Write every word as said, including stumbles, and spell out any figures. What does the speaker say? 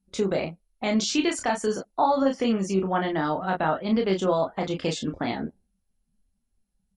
Tube, and she discusses all the things you'd want to know about individual education plan.